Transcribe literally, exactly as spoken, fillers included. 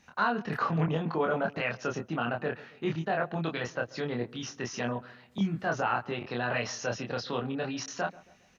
Altre comuni ancora una terza settimana per evitare appunto che le stazioni e le piste siano intasate e che la ressa si trasformi in rissa.